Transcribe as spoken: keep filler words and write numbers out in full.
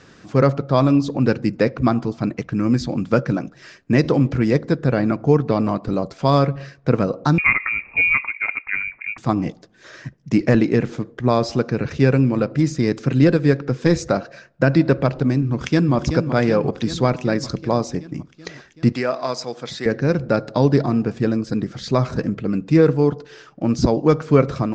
voorafbetalings onder die dekmantel van ekonomiese ontwikkeling, net om projekteterreine kort daarna te laat vaar, terwyl ander vang het. Die L E R vir plaaslike regering Molapisi het verlede week bevestig dat die departement nog geen maatskappye op die swartlys geplaas het nie. Die D A sal verseker dat al die aanbevelings in die verslag geïmplementeer word. Ons sal ook voortgaan